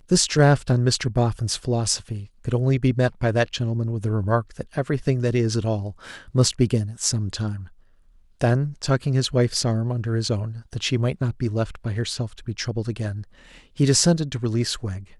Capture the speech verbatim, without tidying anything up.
This draft on Mister Boffin's philosophy could only be met by that gentleman with the remark that everything that is at all must begin at some time. Then, tucking his wife's arm under his own, that she might not be left by herself to be troubled again, he descended to release Wegg,